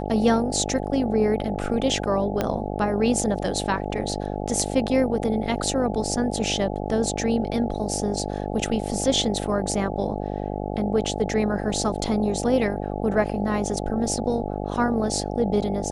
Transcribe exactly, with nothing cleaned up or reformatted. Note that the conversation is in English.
a young, strictly reared and prudish girl will, by reason of those factors, disfigure with an inexorable censorship those dream impulses which we physicians, for example, and which the dreamer herself ten years later would recognize as permissible, harmless libidinous